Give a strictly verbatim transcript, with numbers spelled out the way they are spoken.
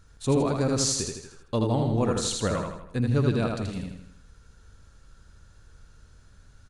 So I got a stick, a long water sprout, and held it out to him.